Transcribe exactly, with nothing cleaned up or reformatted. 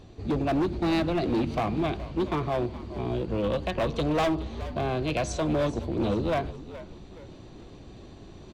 Dùng làm nước hoa với lại mỹ phẩm, à, nước hoa hồng, à, rửa các lỗ chân lông, à, ngay cả son môi của phụ nữ các bạn.